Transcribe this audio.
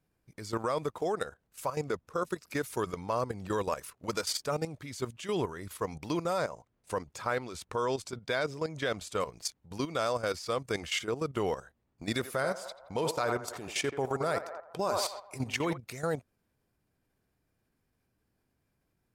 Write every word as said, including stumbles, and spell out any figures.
is around the corner. Find the perfect gift for the mom in your life with a stunning piece of jewelry from Blue Nile. From timeless pearls to dazzling gemstones, Blue Nile has something she'll adore. Need it fast? Most items can ship overnight. Plus, enjoy guaranteed